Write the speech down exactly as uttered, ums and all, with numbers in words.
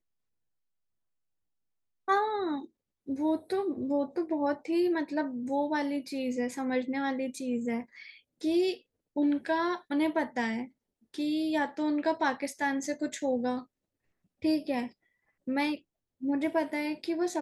हाँ, वो तो वो तो बहुत ही मतलब वो वाली चीज है, समझने वाली चीज है कि उनका उन्हें पता है कि या तो उनका पाकिस्तान से कुछ होगा, ठीक है। मैं मुझे पता है कि वो